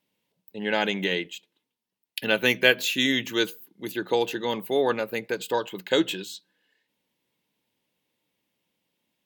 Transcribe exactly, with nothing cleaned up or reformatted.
and you're not engaged. And I think that's huge with, with your culture going forward, and I think that starts with coaches.